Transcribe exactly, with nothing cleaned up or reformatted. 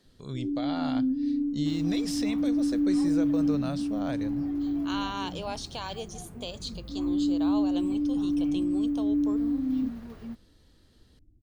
limpar, e nem sempre você precisa abandonar a sua área, né? Ah, eu acho que a área de estética aqui no geral, ela é muito rica, tem muita oportunidade.